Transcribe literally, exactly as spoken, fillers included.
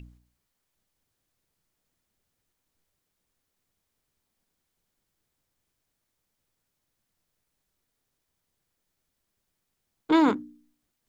응.